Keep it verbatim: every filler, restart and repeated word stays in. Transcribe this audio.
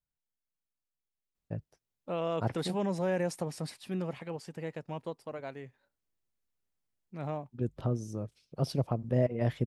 فات. اه كنت عارفه؟ بشوفه وانا صغير يا اسطى، بس ما شفتش منه غير حاجه بسيطه كده، كانت ماما بتقعد تتفرج عليه. اه. بتهزر. اشرف عباية يا اخي